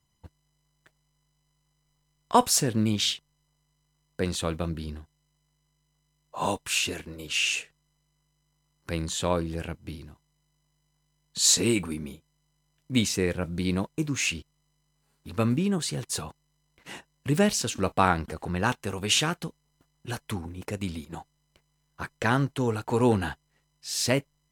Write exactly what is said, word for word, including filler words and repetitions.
Obsernish, pensò il bambino. Obsernish, pensò il rabbino. Seguimi, disse il rabbino ed uscì. Il bambino si alzò. Riversa sulla panca come latte rovesciato la tunica di lino. Accanto la corona, sette